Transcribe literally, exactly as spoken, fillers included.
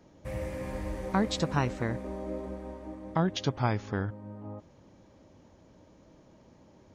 Archtophyfer. Archtophyfer.